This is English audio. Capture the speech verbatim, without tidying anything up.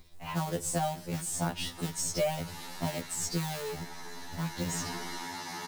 held itself in such good stead that it's still practiced.